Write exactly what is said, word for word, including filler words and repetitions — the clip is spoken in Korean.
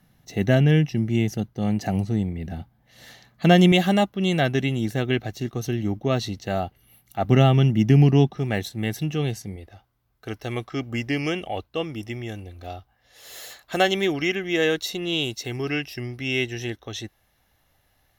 제단을 준비했었던 장소입니다. 하나님이 하나뿐인 아들인 이삭을 바칠 것을 요구하시자 아브라함은 믿음으로 그 말씀에 순종했습니다. 그렇다면 그 믿음은 어떤 믿음이었는가? 하나님이 우리를 위하여 친히 제물을 준비해 주실 것이